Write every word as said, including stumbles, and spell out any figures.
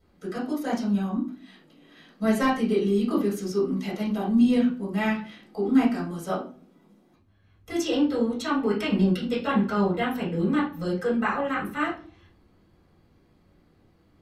với các quốc gia trong nhóm. Ngoài ra thì địa lý của việc sử dụng thẻ thanh toán Mir của Nga cũng ngày càng mở rộng. Thưa chị Anh Tú, trong bối cảnh nền kinh tế toàn cầu đang phải đối mặt với cơn bão lạm phát,